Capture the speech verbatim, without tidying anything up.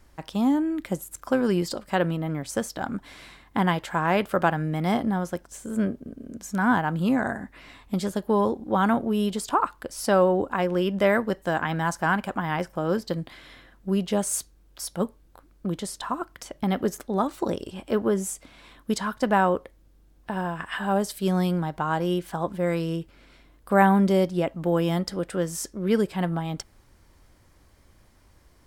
back in because it's clearly you still have ketamine in your system. And I tried for about a minute and I was like, this isn't, it's not, I'm here. And she's like, well, why don't we just talk? So I laid there with the eye mask on, I kept my eyes closed, and we just spoke, we just talked, and it was lovely. It was, we talked about uh, how I was feeling. My body felt very grounded yet buoyant, which was really kind of my intention.